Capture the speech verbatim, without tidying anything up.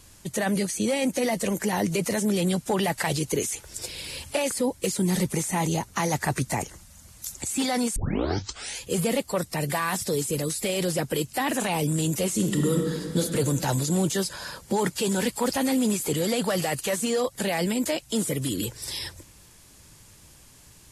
Tramo de Occidente, la troncal de Transmilenio por la calle trece. Eso es una represalia a la capital. Si la necesidad es de recortar gasto, de ser austeros, de apretar realmente el cinturón, nos preguntamos muchos, ¿por qué no recortan al Ministerio de la Igualdad, que ha sido realmente inservible?